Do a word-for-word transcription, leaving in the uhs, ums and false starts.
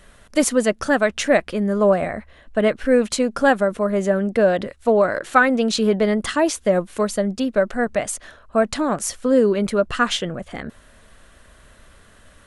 This was a clever trick in the lawyer, but it proved too clever for his own good, for, finding she had been enticed there for some deeper purpose, Hortense flew into a passion with him.